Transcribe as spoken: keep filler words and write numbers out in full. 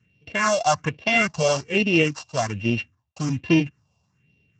Now are preparing for eighty-eight strategies to improve